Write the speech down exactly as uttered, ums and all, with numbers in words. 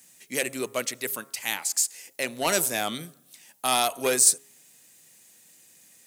You had to do a bunch of different tasks. And one of them uh, was